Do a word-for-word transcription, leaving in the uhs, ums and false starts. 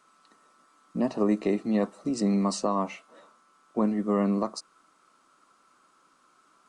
Natalie gave me a pleasing massage when we were in Luxembourg.